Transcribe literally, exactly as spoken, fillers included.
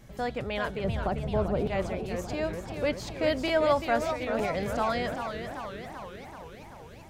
I feel like it may not be as flexible as what you guys are used to, which could be a little frustrating when you're installing it.